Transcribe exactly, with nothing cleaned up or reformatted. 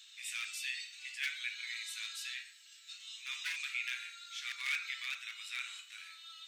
हिसाब से हिजरा कैलेंडर के हिसाब से नौवां महीना है, शाबान के बाद रमजान होता है।